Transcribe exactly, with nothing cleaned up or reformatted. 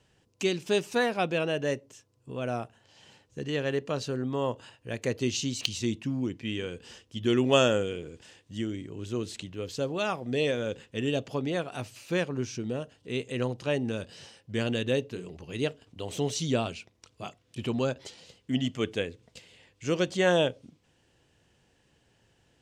qu'elle fait faire à Bernadette. Voilà. C'est-à-dire, elle n'est pas seulement la catéchiste qui sait tout et puis euh, qui, de loin, euh, dit aux autres ce qu'ils doivent savoir, mais euh, elle est la première à faire le chemin et elle entraîne Bernadette, on pourrait dire, dans son sillage. Voilà, c'est au moins une hypothèse. Je retiens